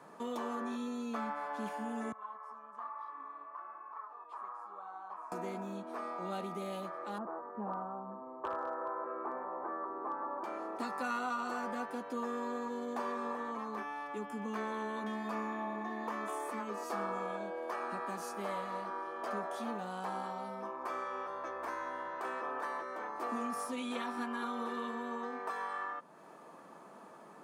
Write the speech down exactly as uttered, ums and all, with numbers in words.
に皮膚は季節はすでに終わりであった。高々と欲望の精神に果たして時は噴水や花を